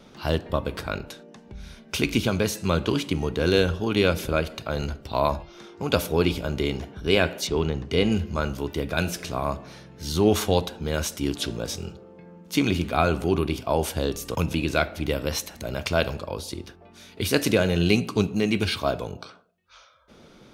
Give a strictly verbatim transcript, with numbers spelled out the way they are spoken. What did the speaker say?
haltbar bekannt. Klick dich am besten mal durch die Modelle, hol dir vielleicht ein paar und erfreue dich an den Reaktionen, denn man wird dir ganz klar sofort mehr Stil zumessen. Ziemlich egal, wo du dich aufhältst und wie gesagt, wie der Rest deiner Kleidung aussieht. Ich setze dir einen Link unten in die Beschreibung.